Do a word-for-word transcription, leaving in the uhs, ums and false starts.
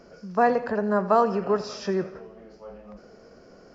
валя карнавал егор шип